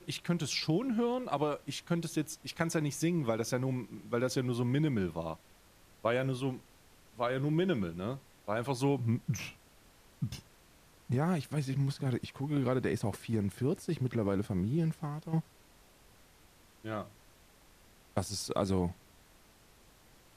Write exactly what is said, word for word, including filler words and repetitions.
ich könnte es schon hören, aber ich könnte es jetzt, ich kann es ja nicht singen, weil das ja nur, weil das ja nur so minimal war. War ja nur so, war ja nur minimal, ne? War einfach so. Ja, ich weiß, ich muss gerade, ich gucke gerade, der ist auch vierundvierzig, mittlerweile Familienvater. Ja. Das ist, also,